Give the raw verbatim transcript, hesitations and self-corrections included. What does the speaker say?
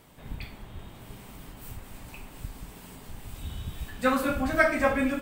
जब उसमें पूछा था कि जब बिंदु